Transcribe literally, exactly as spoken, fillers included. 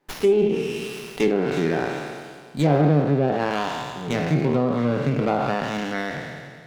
See? They don't do that. Yeah, we don't do that. Yeah, people don't really think about that anymore.